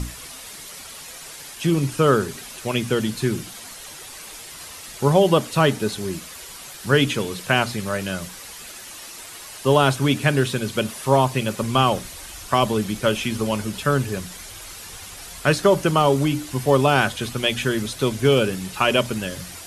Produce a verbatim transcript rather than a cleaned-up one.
June third, twenty thirty-two. We're holed up tight this week. Rachel is passing right now. The last week, Henderson has been frothing at the mouth, probably because she's the one who turned him. I scoped him out a week before last just to make sure he was still good and tied up in there.